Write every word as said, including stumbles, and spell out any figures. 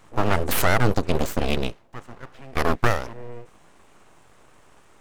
memang besar untuk industri ini.